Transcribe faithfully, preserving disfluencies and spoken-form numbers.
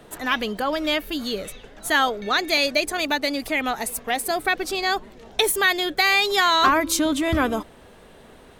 and I've been going there for years. So one day, they told me about their new caramel espresso frappuccino. It's my new thing, y'all. Our children are the